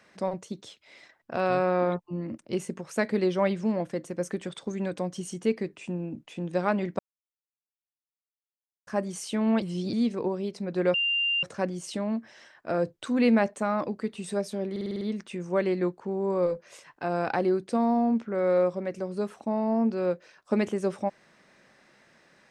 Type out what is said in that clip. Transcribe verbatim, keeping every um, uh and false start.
authentique. Mmh. Hem et c'est pour ça que les gens y vont, en fait. C'est parce que tu retrouves une authenticité que tu n tu ne verras nulle part. Tradition, ils vivent au rythme de leur tradition. Heu, tous les matins, où que tu sois sur l'île, tu vois les locaux, heu heu, aller au temple, heu, remettre leurs offrandes, heu, remettre les offrandes